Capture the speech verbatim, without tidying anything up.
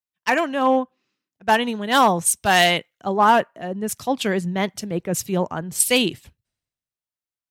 I don't know about anyone else, but a lot in this culture is meant to make us feel unsafe.